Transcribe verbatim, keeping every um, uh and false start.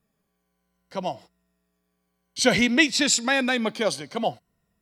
Come on. So he meets this man named Melchizedek. Come on.